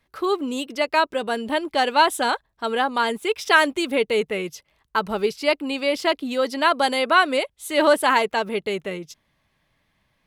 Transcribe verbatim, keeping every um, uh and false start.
खूब नीक जकाँ प्रबन्धन करबासँ हमरा मानसिक शान्ति भेटैत अछि आ भविष्यक निवेशक योजना बनयबामे सेहो सहायता भेटैत अछि।